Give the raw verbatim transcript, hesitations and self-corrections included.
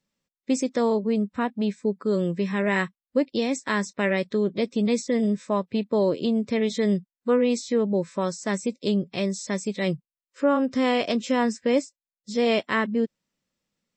Visitor will pass Phukung Vihara, which is a spiritual destination for people in Theravada, very suitable for sightseeing and sightseeing. From the entrance gate, there are beautiful